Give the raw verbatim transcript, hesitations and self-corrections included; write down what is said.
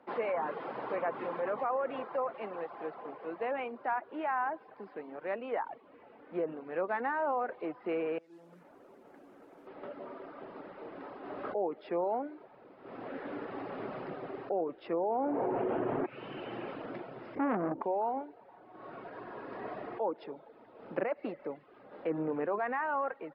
SEAT, juega tu número favorito en nuestros puntos de venta y haz tu sueño realidad. Y el número ganador es el ocho, ocho, cinco, ocho. Repito, el número ganador es